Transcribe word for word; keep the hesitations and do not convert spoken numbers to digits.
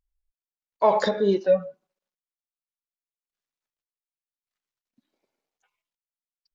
Ho capito.